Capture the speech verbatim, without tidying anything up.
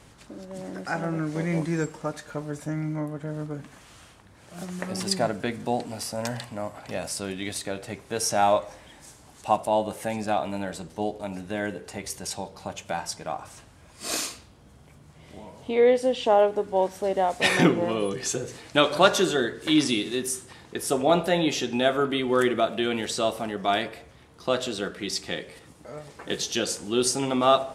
I don't know, we didn't do the clutch cover thing or whatever, but... Because it's got a big bolt in the center. No, yeah, so you just got to take this out, pop all the things out, and then there's a bolt under there that takes this whole clutch basket off. Whoa. Here is a shot of the bolts laid out by Whoa, he says. No, clutches are easy. It's, it's the one thing you should never be worried about doing yourself on your bike. Clutches are a piece of cake. It's just loosening them up,